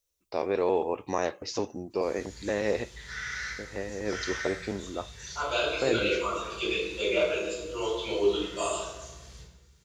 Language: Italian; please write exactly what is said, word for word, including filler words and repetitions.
Però ormai a questo punto è inutile, eh, non si può fare più nulla. Ah beh, anche se Poi, non è male, perché vedi, Gabriel è sempre un ottimo voto di base.